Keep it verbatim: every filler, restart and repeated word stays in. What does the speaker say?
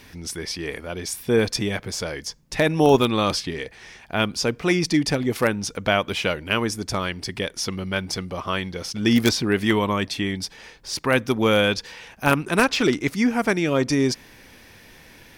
this year. That is thirty episodes, ten more than last year. Um, so please do tell your friends about the show. Now is the time to get some momentum behind us. Leave us a review on iTunes, spread the word. Um, and actually, if you have any ideas